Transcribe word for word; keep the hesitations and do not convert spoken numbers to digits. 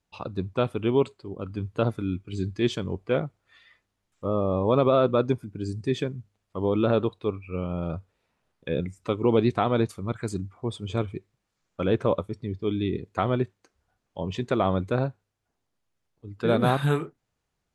قدمتها في الريبورت وقدمتها في البرزنتيشن وبتاع. ف... وانا بقى بقدم في البرزنتيشن، فبقول لها يا دكتور آه، التجربه دي اتعملت في مركز البحوث مش عارف ايه. فلقيتها وقفتني بتقول لي اتعملت، هو مش انت اللي عملتها؟ قلت يا لها نعم. نهار